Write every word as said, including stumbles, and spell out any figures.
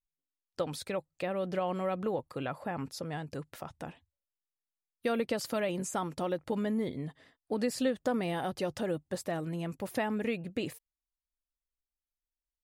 De skrockar och drar några blåkulla skämt som jag inte uppfattar. Jag lyckas föra in samtalet på menyn och det slutar med att jag tar upp beställningen på fem ryggbiff.